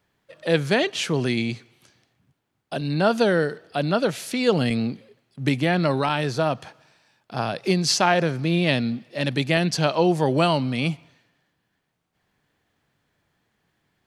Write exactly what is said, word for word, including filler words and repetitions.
eventually, another another feeling began to rise up uh, inside of me, and, and it began to overwhelm me.